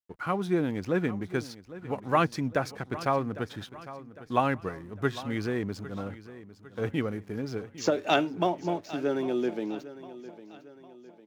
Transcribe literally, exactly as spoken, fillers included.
how was he earning his living? Because what, writing Das Kapital in the British Library or British Museum isn't going to earn you anything, is it? So, and Mark Marx is earning a living.